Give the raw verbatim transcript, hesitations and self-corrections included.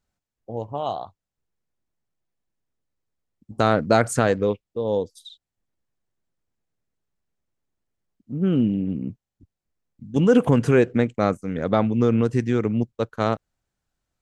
Oha. Dark, Dark Side of the Oz. Hmm. Bunları kontrol etmek lazım ya. Ben bunları not ediyorum mutlaka.